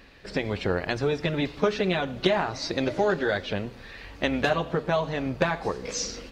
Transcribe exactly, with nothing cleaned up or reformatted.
extinguisher, and so he's going to be pushing out gas in the forward direction, and that'll propel him backwards.